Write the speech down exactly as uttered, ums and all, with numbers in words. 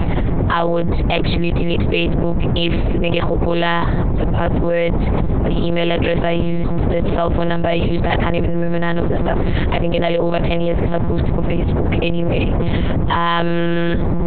I would actually delete Facebook if they get popular. The passwords, the email address I used, the cell phone number I used, I can't even remember none of the stuff. I think it's over ten years because I've used for Facebook anyway. Um